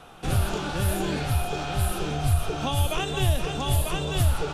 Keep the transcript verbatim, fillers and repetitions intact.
پابنده پابنده